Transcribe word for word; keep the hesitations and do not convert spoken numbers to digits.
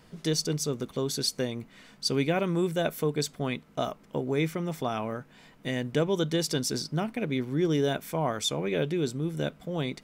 distance of the closest thing. So we got to move that focus point up, away from the flower, and double the distance is not going to be really that far. So all we got to do is move that point